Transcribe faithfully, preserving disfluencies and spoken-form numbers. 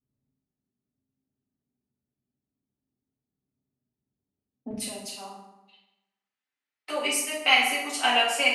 अच्छा, अच्छा। तो इसमें पैसे कुछ अलग से